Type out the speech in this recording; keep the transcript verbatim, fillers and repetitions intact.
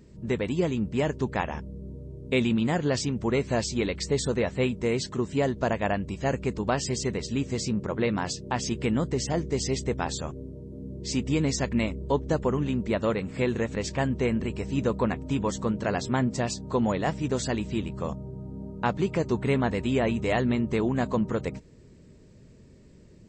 Debería limpiar tu cara. Eliminar las impurezas y el exceso de aceite es crucial para garantizar que tu base se deslice sin problemas, así que no te saltes este paso. Si tienes acné, opta por un limpiador en gel refrescante enriquecido con activos contra las manchas, como el ácido salicílico. Aplica tu crema de día, idealmente una con protección